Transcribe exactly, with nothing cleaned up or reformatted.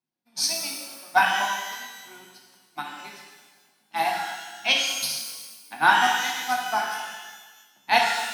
singing about fruit, monkeys, and apes, and I'm not anyone but